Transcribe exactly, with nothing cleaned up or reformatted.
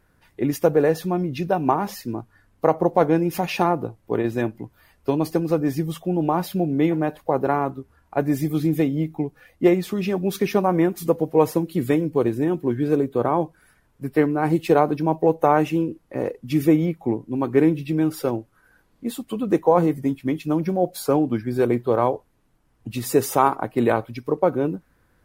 ele estabelece uma medida máxima para propaganda em fachada, por exemplo. Então nós temos adesivos com no máximo meio metro quadrado, adesivos em veículo, e aí surgem alguns questionamentos da população que vem, por exemplo, o juiz eleitoral determinar a retirada de uma plotagem é, de veículo numa grande dimensão. Isso tudo decorre, evidentemente, não de uma opção do juiz eleitoral de cessar aquele ato de propaganda,